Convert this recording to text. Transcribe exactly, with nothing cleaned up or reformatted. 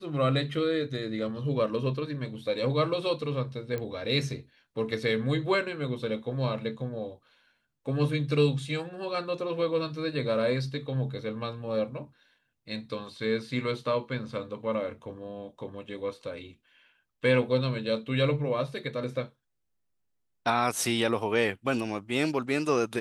acostumbrado al hecho de, de, digamos, jugar los otros y me gustaría jugar los otros antes de jugar ese, porque se ve muy bueno y me gustaría como darle como, como su introducción jugando otros juegos antes de llegar a este, como que es el más moderno. Entonces sí lo he estado pensando para ver cómo, cómo llego hasta ahí. Pero cuéntame, ya, ¿tú ya lo probaste? ¿Qué tal está? Ah, sí, ya lo jugué. Bueno, más bien volviendo desde